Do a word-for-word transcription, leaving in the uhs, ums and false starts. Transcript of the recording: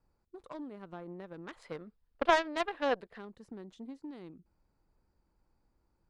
Not only have I never met him, but I have never heard the Countess mention his name.